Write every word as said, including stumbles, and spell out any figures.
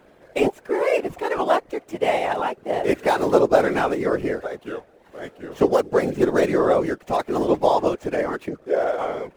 It's great. It's kind of electric today. I like that. It's gotten a little better now that you're here. Thank you. Thank you. So what brings you to Radio Row? You're talking a little Volvo today, aren't you? Yeah, uh,